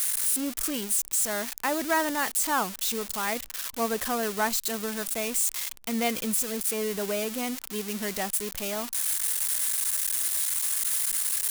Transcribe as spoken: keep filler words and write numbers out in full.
"You please, sir, I would rather not tell," she replied, while the color rushed over her face, and then instantly faded away again, leaving her deathly pale.